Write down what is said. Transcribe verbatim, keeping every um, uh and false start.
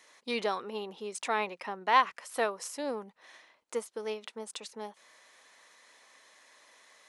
"You don't mean he's trying to come back so soon?" disbelieved Mister Smith.